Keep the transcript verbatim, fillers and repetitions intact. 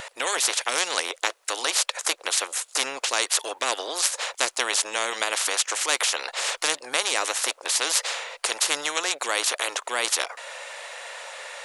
Nor is it only at the least thickness of thin plates or bubbles that there is no manifest reflection, but at many other thicknesses, continually greater and greater.